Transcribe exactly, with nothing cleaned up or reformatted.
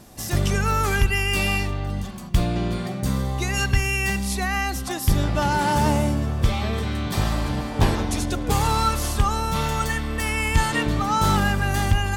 Security, give me a chance to survive. I'm just a poor soul in the unemployment.